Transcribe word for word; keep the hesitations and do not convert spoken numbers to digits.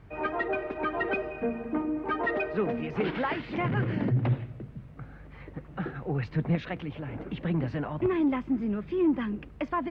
So, wir sind gleich da. Oh, es tut mir schrecklich leid. Ich bringe das in Ordnung. Nein, lassen Sie nur. Vielen Dank. Es war